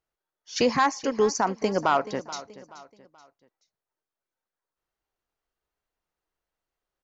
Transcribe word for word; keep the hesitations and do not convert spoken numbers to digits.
She has to do something about it.